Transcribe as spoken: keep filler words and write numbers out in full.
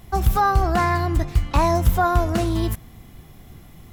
L for lamb, L for leaf.